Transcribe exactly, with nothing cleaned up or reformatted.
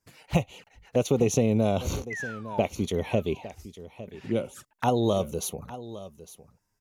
That's what they say in uh, Back to the Future Heavy. Back to the Future Heavy. Yes. I love yes. this one. I love this one.